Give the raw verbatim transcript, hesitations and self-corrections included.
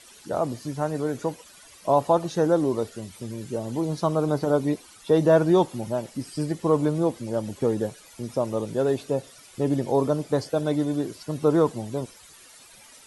Ya abi siz hani böyle çok afaki şeylerle uğraşıyorsunuz yani. Bu insanların mesela bir şey derdi yok mu? Yani işsizlik problemi yok mu yani bu köyde insanların? Ya da işte ne bileyim organik beslenme gibi bir sıkıntıları yok mu? Değil mi?